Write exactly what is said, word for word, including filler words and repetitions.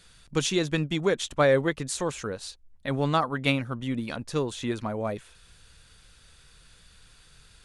But she has been bewitched by a wicked sorceress, and will not regain her beauty until she is my wife.